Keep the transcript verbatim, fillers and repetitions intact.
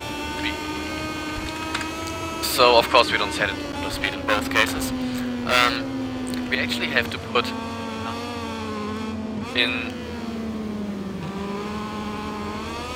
B. So of course we don't set it to speed in both cases. Um, we actually have to put in